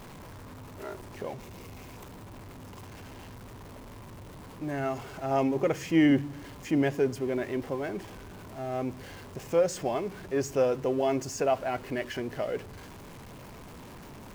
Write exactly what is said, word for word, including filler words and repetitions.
All right, cool. Now, um, we've got a few, few methods we're going to implement. Um, the first one is the, the one to set up our connection code.